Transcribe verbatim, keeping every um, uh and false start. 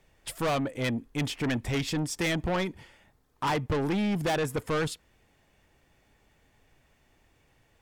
from an instrumentation standpoint. I believe that is the first